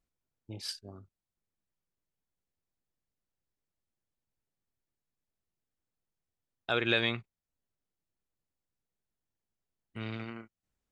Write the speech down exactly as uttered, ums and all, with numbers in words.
Eso. Avril Lavigne. Mm,